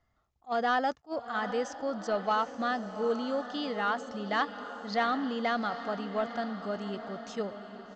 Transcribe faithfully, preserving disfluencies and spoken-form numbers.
अदालतको आदेशको जवाफमा गोलियों की रासलीला रामलीलामा परिवर्तन गरिएको थियो।